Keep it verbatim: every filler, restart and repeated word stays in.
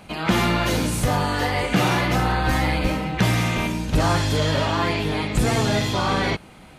Inside my mind, doctor, I can't tell if I